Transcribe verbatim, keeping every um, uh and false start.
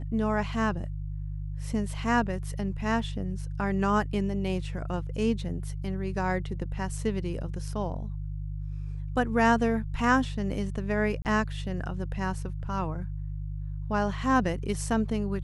nor a habit, since habits and passions are not in the nature of agents in regard to the passivity of the soul, but rather passion is the very action of the passive power, while habit is something which